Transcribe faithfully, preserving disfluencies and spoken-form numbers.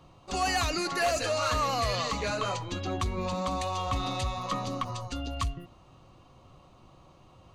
bóyá lùdé go. ẹsẹ̀ máa ní ní ìgàlà bùdógó.